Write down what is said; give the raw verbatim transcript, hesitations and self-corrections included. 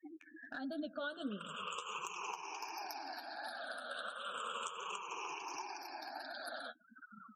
and an economy.